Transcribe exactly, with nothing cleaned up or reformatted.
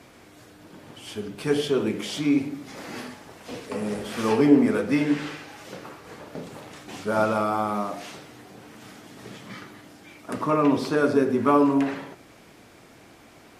של קשר רגשי של הורים עם ילדים, ועל ה... על כל הנושא הזה דיברנו